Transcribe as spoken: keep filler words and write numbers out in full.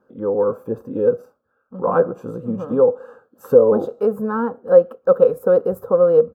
your fiftieth mm-hmm. ride, which was a huge mm-hmm. deal. So, which is not like, okay, so it is totally a